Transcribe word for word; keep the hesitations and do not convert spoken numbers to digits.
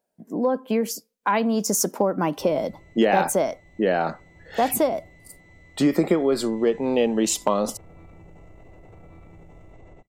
look, you're, I need to support my kid. Yeah. That's it. Yeah. That's it. Do you think it was written in response